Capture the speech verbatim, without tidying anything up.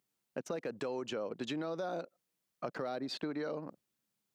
It's like a dojo. Did you know that? A karate studio?